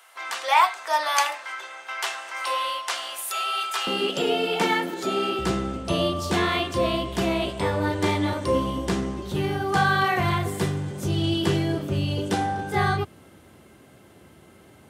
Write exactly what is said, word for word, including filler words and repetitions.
black color. A B C D E F G H I J K L M N O P Q R S T U V W